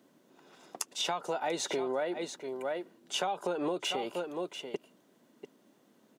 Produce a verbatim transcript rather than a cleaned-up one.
Chocolate ice cream, chocolate right? Ice cream, right? Chocolate milkshake. Chocolate milkshake.